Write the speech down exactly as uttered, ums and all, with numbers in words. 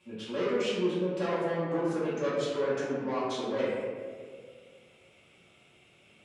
Minutes later, she was in a telephone booth in a drugstore two blocks away.